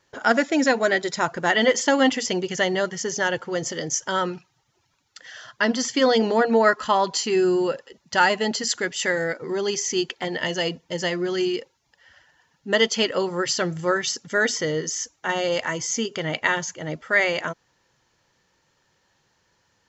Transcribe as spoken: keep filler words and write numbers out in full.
Other things I wanted to talk about, and it's so interesting because I know this is not a coincidence. Um, I'm just feeling more and more called to dive into scripture, really seek, and as I as I really meditate over some verse verses, I, I seek and I ask and I pray. Um,